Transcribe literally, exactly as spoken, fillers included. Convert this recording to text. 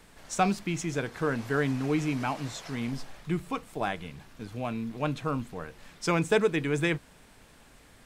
Some species that occur in very noisy mountain streams do foot flagging, is one, one term for it. So instead what they do is they